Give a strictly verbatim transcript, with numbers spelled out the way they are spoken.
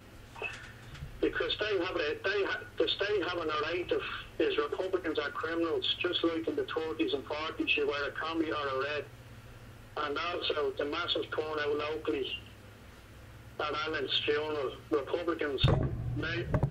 Because they have a, they ha, the state have a narrative is Republicans are criminals, just like in the thirties and forties you wear a commie or a red. And also the massive turnout locally at Alan's funeral, Republicans,